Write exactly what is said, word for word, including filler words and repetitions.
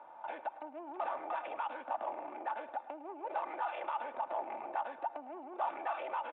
Dum